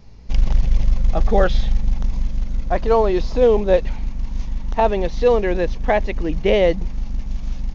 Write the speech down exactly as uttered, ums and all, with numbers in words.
Of course, I can only assume that having a cylinder that's practically dead